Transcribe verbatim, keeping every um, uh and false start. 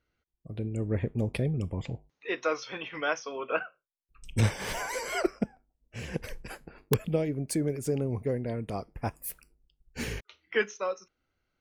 I didn't know Rohypnol came in a bottle. It does when you mass order. We're not even two minutes in and we're going down a dark path. Good start to